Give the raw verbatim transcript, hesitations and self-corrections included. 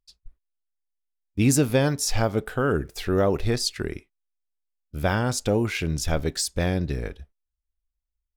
These events have occurred throughout history. Vast oceans have expanded.